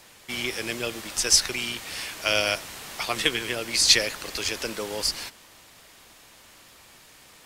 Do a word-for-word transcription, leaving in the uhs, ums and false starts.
Neměl by být seschlý, hlavně by měl být z Čech, protože ten dovoz